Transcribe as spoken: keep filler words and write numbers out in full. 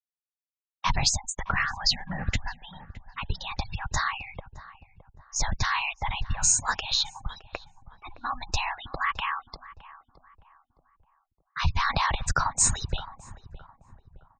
Ever since the crown was removed from me, I began to feel tired. So tired that I feel sluggish and weak, and momentarily black out. I found out it's called sleeping.